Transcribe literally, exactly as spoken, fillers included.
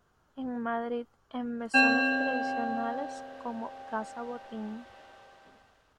En Madrid en mesones tradicionales como Casa Botín.